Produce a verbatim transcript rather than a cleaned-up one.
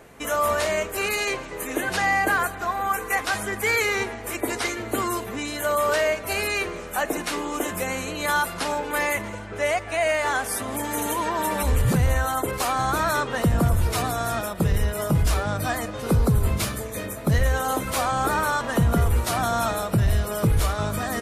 रोएगी फिर मेरा तोड़ के हंस दी, एक दिन तू भी रोएगी, आज दूर गई आंखों में देखे आंसू। बेवफा बेवफा बेवफा है तू, बेवफा बेवफा बेवफा है